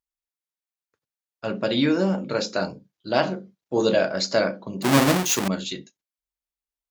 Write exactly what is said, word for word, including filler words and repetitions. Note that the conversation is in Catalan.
El període restant, l'art podrà estar contínuament submergit.